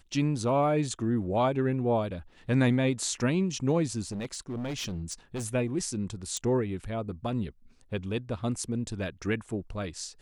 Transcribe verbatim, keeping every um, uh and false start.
Jin's eyes grew wider and wider, and they made strange noises and exclamations as they listened to the story of how the Bunyip had led the huntsmen to that dreadful place,